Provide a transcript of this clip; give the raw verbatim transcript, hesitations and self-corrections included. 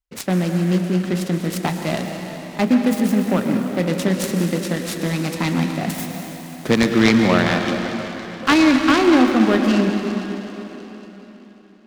from a uniquely Christian perspective. I think this is important for the church to be the church during a time like this. Couldn't agree more, Ashley. I, I know from working